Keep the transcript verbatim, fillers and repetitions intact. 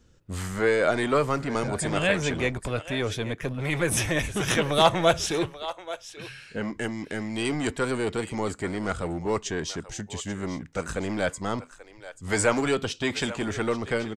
ואני לא הבנתי מה הם רוצים מהחיים שלי. כנראה זה גג פרטי, או שהם מקדמים את זה, איזה חברה או משהו. הם נהיים יותר ויותר כמו הזקנים מהחבובות, שפשוט יושבים וטרחנים לעצמם, וזה אמור להיות השטיק של כאילו של לון מקרן.